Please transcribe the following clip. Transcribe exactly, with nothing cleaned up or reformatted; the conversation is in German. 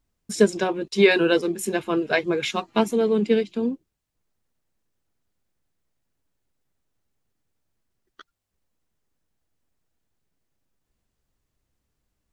Muss ich das interpretieren oder so ein bisschen davon, sag ich mal, geschockt warst oder so in die Richtung?